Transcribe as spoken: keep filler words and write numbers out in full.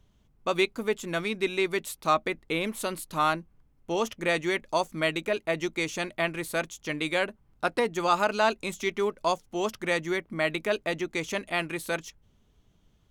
ਭਵਿੱਖ ਵਿੱਚ ਨਵੀਂ ਦਿੱਲੀ ਵਿੱਚ ਸਥਾਪਿਤ ਏਮਸ ਸੰਸਥਾਨ, post graduate of medical education and research, Chandigarh ਅਤੇ Jawahar Lal institute of post graduate medical education and research